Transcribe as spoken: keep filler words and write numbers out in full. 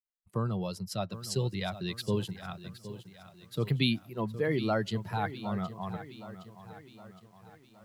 Verna was inside the facility after the explosion happened. So it can be, you know, very large impact on a on a